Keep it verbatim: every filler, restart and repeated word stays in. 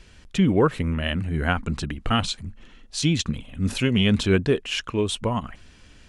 Two working men who happened to be passing seized me and threw me into a ditch close by.